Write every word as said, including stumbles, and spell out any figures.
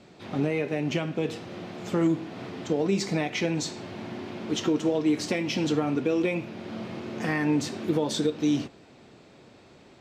and they are then jumpered through to all these connections which go to all the extensions around the building. And we've also got the